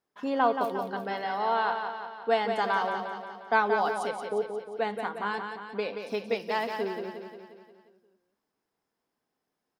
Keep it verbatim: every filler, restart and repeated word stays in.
ที่เราตกลงกันไปแล้วว่าแวนจะเราเราวอร์ดเสร็จปุ๊บแวนสามารถเบรกเทคเบรกได้คือ